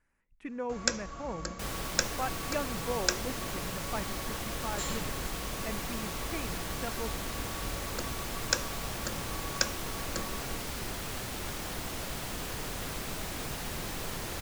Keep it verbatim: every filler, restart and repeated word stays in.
to know him at home, but young Bull missed him in a fight of fifty-five minutes, and he's changed several times.